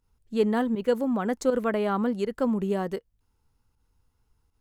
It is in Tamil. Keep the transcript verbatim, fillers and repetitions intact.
என்னால் மிகவும் மனச்சோர்வடையாமல் இருக்க முடியாது